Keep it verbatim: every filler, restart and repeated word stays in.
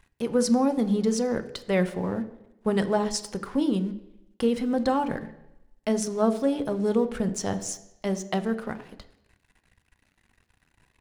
It was more than he deserved, therefore, when at last the queen gave him a daughter, as lovely a little princess as ever cried.